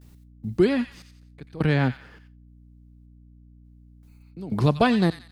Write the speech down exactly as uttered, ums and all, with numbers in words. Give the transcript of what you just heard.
Б, которая, ну, глобально